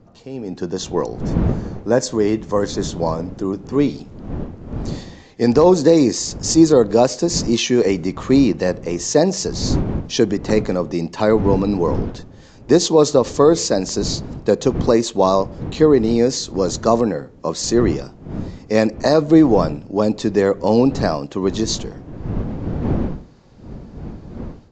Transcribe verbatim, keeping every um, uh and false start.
came into this world. Let's read verses one through three. In those days, Caesar Augustus issued a decree that a census should be taken of the entire Roman world. This was the first census that took place while Quirinius was governor of Syria, and everyone went to their own town to register.